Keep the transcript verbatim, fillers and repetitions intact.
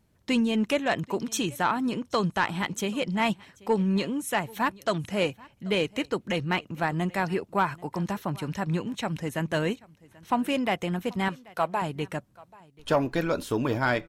Tuy nhiên, kết luận cũng chỉ rõ những tồn tại hạn chế hiện nay cùng những giải pháp tổng thể để tiếp tục đẩy mạnh và nâng cao hiệu quả của công tác phòng chống tham nhũng trong thời gian tới. Phóng viên Đài Tiếng nói Việt Nam có bài đề cập. Trong kết luận số mười hai,